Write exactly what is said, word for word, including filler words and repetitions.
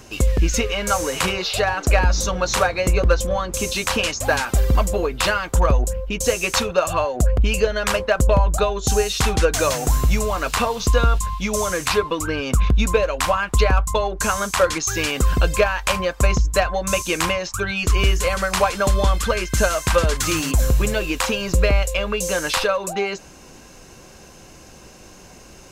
He's hitting all the his shots, got so much swagger, yo, that's one kid you can't stop. My boy John Crow, he take it to the hole. He gonna make that ball go, switch to the goal. You wanna post up, you wanna dribble in, you better watch out for Colin Ferguson. A guy in your face that will make you miss threes is Aaron White, no one plays tougher D. We know your team's bad and we gonna show this.